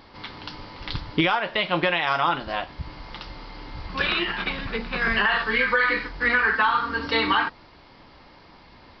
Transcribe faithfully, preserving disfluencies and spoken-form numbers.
You gotta think I'm gonna add on to that. Please use the Karen. And as for you breaking three hundred thousand this game, I'm